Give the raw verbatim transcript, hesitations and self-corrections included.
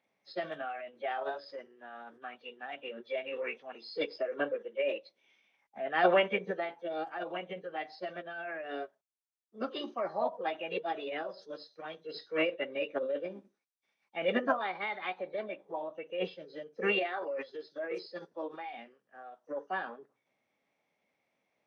seminar in Dallas in uh, nineteen ninety, on January twenty-sixth. I remember the date. And I went into that. Uh, I went into that seminar uh, looking for hope, like anybody else was trying to scrape and make a living. And even though I had academic qualifications, in three hours, this very simple man, uh, profound,